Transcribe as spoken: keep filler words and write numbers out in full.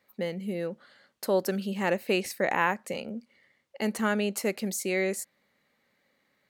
who told him he had a face for acting, and Tommy took him seriously.